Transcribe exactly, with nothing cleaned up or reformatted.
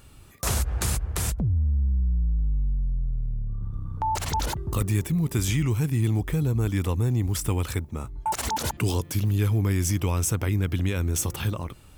قد يتم تسجيل هذه المكالمة لضمان مستوى الخدمة. تغطي المياه ما يزيد عن سبعين بالمئة من سطح الأرض.